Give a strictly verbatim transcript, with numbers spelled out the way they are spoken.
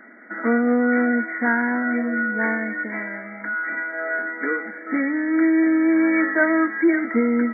Oh, shine like a you'll see those beauties